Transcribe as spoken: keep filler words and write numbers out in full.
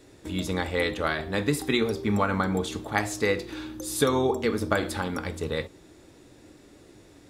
using a hairdryer. Now this video has been one of my most requested, so it was about time that I did it.